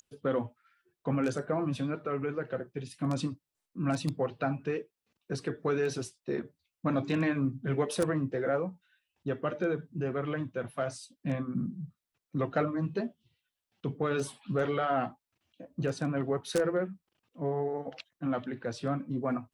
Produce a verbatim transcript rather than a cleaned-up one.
pero como les acabo de mencionar, tal vez la característica más, más importante es que puedes, este, bueno, tienen el web server integrado y aparte de, de ver la interfaz en, localmente, tú puedes verla ya sea en el web server o en la aplicación y bueno,